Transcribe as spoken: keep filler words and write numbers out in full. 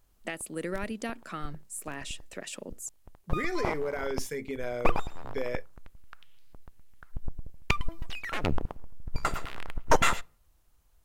That's literati.com slash thresholds. Really what I was thinking of that